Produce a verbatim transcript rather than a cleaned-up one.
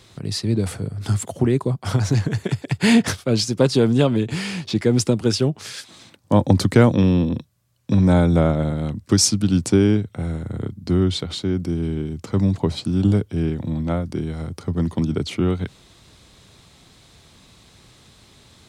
les C V doivent, doivent crouler, quoi. Enfin, je sais pas, tu vas me dire, mais j'ai quand même cette impression. En, en tout cas, on, on a la possibilité euh, de chercher des très bons profils et on a des euh, très bonnes candidatures.